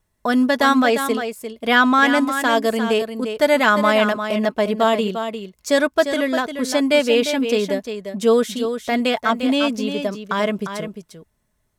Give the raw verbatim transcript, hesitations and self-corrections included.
ഒൻപതാം വയസ്സിൽ രാമാനന്ദ് സാഗറിന്റെ ഉത്തരരാമായണം എന്ന പരിപാടിയിൽ ചെറുപ്പത്തിലുള്ള കുശന്റെ വേഷം ചെയ്ത് ജോഷി തന്റെ അഭിനയജീവിതം ആരംഭിച്ചു.